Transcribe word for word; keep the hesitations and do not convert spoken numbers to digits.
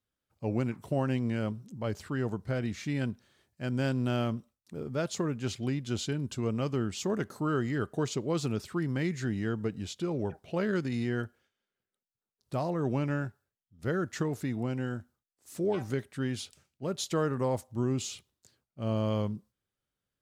a win at Corning uh, by three over Patty Sheehan. And then uh, that sort of just leads us into another sort of career year. Of course, it wasn't a three-major year, but you still were Player of the Year, Dollar winner, Vare Trophy winner, four yeah. victories. Let's start it off, Bruce. Um,